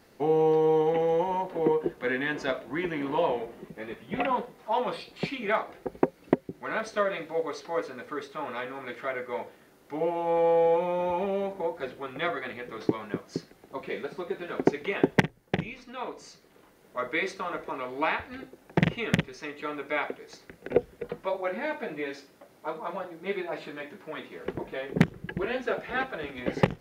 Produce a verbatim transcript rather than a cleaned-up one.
oh, oh, but it ends up really low. And if you don't almost cheat up, when I'm starting vocal sports in the first tone, I normally try to go bo, because we're never going to hit those low notes. Okay, let's look at the notes. Again, these notes are based on upon a Latin hymn to Saint John the Baptist. But what happened is, I, I want maybe I should make the point here, okay? What ends up happening is,